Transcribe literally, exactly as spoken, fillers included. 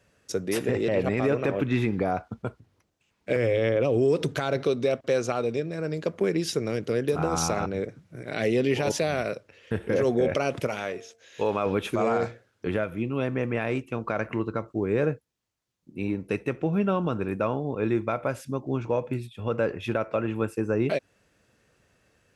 dele. Aí é, nem deu tempo de gingar. É, era o outro cara que eu dei a pesada dele, não era nem capoeirista, não. Então ele ia ah. dançar, né? Aí ele já Opa. se a... jogou pra trás. Pô, mas eu vou te falar, é. eu já vi no M M A aí, tem um cara que luta capoeira. E não tem tempo ruim, não, mano. Ele dá um. Ele vai pra cima com os golpes roda... giratórios de vocês aí. É.